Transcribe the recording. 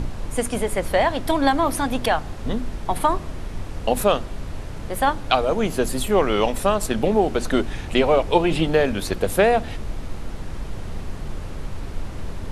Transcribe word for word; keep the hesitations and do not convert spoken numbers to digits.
C'est ce qu'ils essaient de faire. Ils tendent la main aux syndicats. Mmh. Enfin Enfin C'est ça? Ah bah oui, ça c'est sûr. Le enfin, c'est le bon mot. Parce que l'erreur originelle de cette affaire,